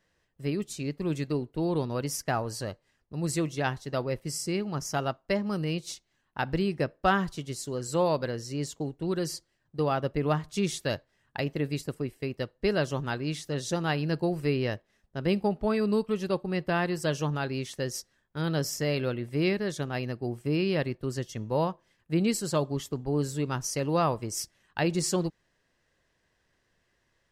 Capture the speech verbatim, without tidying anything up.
veio o título de doutor honoris causa. No Museu de Arte da U F C, uma sala permanente abriga parte de suas obras e esculturas doada pelo artista. A entrevista foi feita pela jornalista Janaína Gouveia. Também compõe o núcleo de documentários as jornalistas Ana Célia Oliveira, Janaína Gouveia, Arituza Timbó, Vinícius Augusto Bozo e Marcelo Alves. A edição do